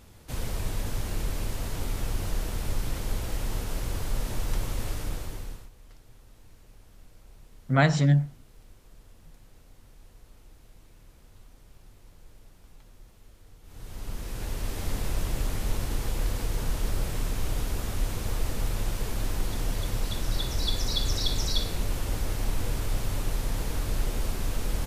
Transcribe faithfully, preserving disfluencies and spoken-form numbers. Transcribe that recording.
Imagina.